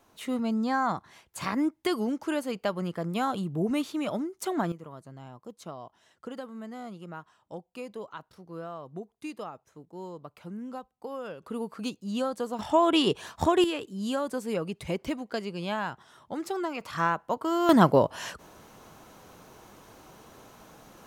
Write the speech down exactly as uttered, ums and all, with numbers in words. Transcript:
추우면요 잔뜩 웅크려서 있다 보니까요 이 몸에 힘이 엄청 많이 들어가잖아요. 그쵸? 그러다 보면은 이게 막 어깨도 아프고요 목 뒤도 아프고 막 견갑골 그리고 그게 이어져서 허리 허리에 이어져서 여기 대퇴부까지 그냥 엄청나게 다 뻐근하고